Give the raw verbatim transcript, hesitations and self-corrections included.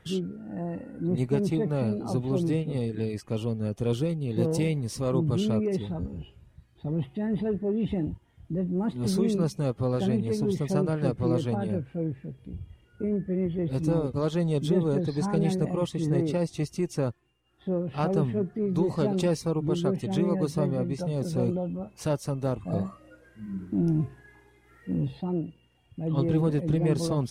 негативное заблуждение или искаженное отражение, или тень Сварупа Шакти. Сущностное положение, субстанциональное положение. Это положение дживы, это бесконечно крошечная часть, частица, атом духа, часть Сварупа Шакти. Джива Госвами объясняет в своих сад-сандарбхах. Он приводит пример солнца.